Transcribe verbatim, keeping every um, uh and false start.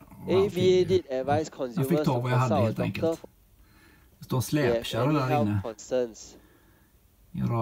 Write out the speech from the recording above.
A V A did advise consumers to consult a doctor. Det står släpkärra där inne.